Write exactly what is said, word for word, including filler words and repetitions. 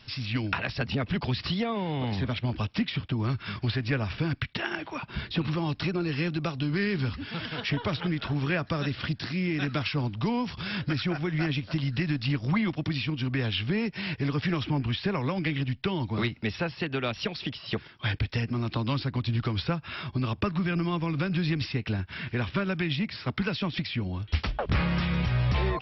Ah là, ça devient plus croustillant. C'est vachement pratique, surtout, hein. On s'est dit à la fin, putain, quoi, si on pouvait entrer dans les rêves de Bar de Wever. Je sais pas ce qu'on y trouverait à part des friteries et des marchands de gaufres, mais si on pouvait lui injecter l'idée de dire oui aux propositions du B H V et le refinancement de Bruxelles, alors là, on gagnerait du temps, quoi. Oui, mais ça, c'est de la science-fiction. Ouais, peut-être, mais en attendant, si ça continue comme ça, on n'aura pas de gouvernement avant le vingt-deuxième siècle, hein. Et la fin de la Belgique, ce sera plus de la science-fiction, hein.